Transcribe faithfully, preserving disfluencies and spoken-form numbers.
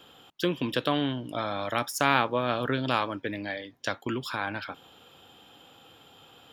ซึ่งผมจะต้องเอ่อรับทราบว่าเรื่องราวมันเป็นยังไงจากคุณลูกค้านะครับ